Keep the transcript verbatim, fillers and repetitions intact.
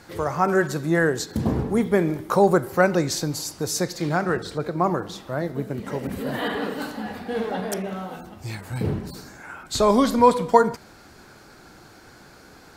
For hundreds of years, we've been COVID friendly since the sixteen hundreds. Look at Mummers, right? We've been COVID friendly. Right on. Yeah, right. So who's the most important?